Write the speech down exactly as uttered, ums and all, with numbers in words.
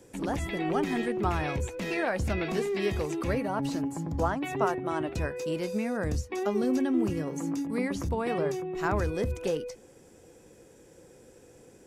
Less than one hundred miles. Here are some of this vehicle's great options: blind spot monitor, heated mirrors, aluminum wheels, rear spoiler, power lift gate,